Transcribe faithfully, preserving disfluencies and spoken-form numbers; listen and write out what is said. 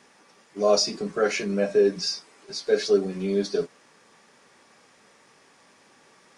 Lossy compression methods, especially when used, are